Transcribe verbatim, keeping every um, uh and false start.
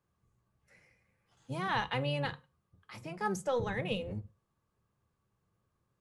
Yeah, I mean, I think I'm still learning.